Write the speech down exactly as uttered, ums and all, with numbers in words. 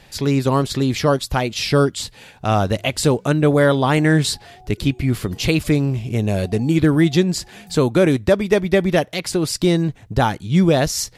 sleeves, arm sleeve, shorts, tights, shirts, uh, the Exo underwear liners to keep you from chafing in uh, the nether regions. So go to w w w dot exoskin dot u s